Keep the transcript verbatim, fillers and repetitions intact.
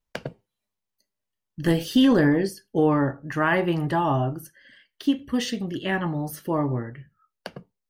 The heelers, or driving dogs, keep pushing the animals forward.